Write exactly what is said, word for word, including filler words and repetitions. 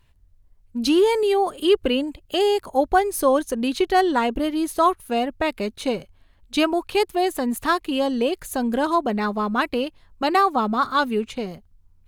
GNU eprint એ એક open source digital library software package છે જે મુખ્યત્વે સંસ્થાકીય લેખસંગ્રહો બનાવવા માટે બનાવવામાં આવ્યું છે.